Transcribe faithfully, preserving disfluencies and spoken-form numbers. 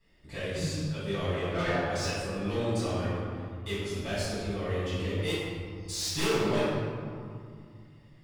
case of the R E M G. I said for a long time it was the best looking R E M G game. It still won